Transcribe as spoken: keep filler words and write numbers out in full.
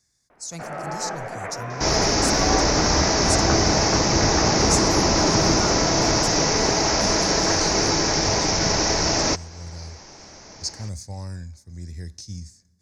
Strength and conditioning coach and it's kind of foreign for me to hear Keith